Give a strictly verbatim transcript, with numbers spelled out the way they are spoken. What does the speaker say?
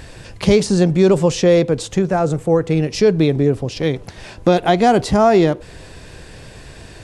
Case is in beautiful shape. It's two thousand fourteen. It should be in beautiful shape. But I got to tell you,